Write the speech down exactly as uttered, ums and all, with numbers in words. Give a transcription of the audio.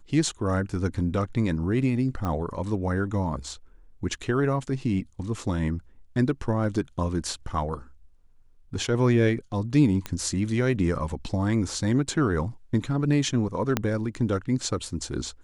he ascribed to the conducting and radiating power of the wire gauze, which carried off the heat of the flame and deprived it of its power. The Chevalier Aldini conceived the idea of applying the same material in combination with other badly conducting substances